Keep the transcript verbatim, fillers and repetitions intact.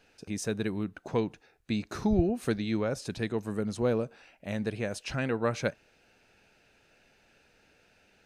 He said that it would, quote, be cool for the U S to take over Venezuela, and that he asked China, Russia,